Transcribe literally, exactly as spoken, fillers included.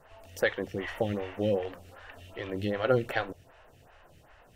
technically final world in the game. I don't count